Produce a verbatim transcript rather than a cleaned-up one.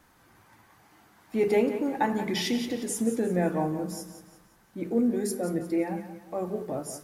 Wir denken an die Geschichte des Mittelmeerraumes, die unlösbar mit der Europas.